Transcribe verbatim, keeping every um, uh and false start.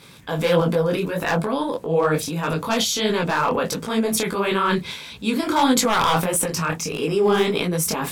availability with Eberl, or if you have a question about what deployments are going on, you can call into our office and talk to anyone in the staff